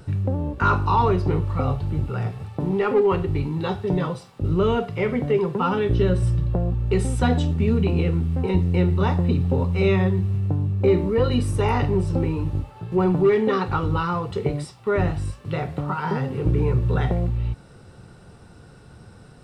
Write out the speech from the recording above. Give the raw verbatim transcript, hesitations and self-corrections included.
I've always been proud to be Black. Never wanted to be nothing else. Loved everything about it. Just, it's such beauty in, in, in Black people. And it really saddens me when we're not allowed to express that pride in being Black.